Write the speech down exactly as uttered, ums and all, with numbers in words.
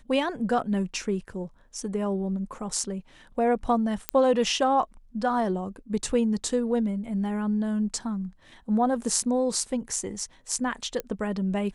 "We han't got no treacle," said the old woman crossly, whereupon there followed a sharp dialogue between the two women in their unknown tongue, and one of the small sphinxes snatched at the bread and bacon